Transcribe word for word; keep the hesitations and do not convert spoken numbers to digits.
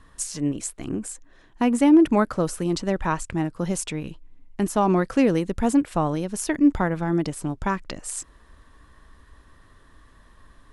in these things, I examined more closely into their past medical history, and saw more clearly the present folly of a certain part of our medicinal practice.